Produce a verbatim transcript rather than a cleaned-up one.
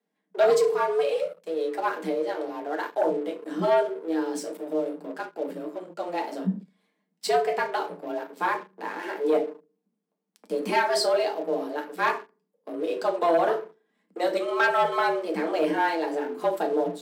Đối với chứng khoán Mỹ thì các bạn thấy rằng là nó đã ổn định hơn nhờ sự phục hồi của các cổ phiếu không công nghệ rồi. Trước cái tác động của lạm phát đã hạ nhiệt. Thì theo cái số liệu của lạm phát của Mỹ công bố đó, nếu tính month on month thì tháng mười hai là giảm không phẩy một